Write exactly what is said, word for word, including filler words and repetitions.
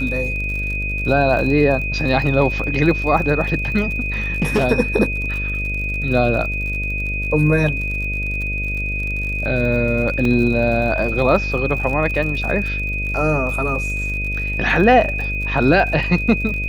ولا ايه؟ لا لا ليه يعني؟ عشان يعني لو ف- غلب في واحدة يروح للتانية. لا لا لا. امال آه ال- آه، خلاص غلب حمارك يعني مش عارف. اه خلاص. الحلاق. حلاق.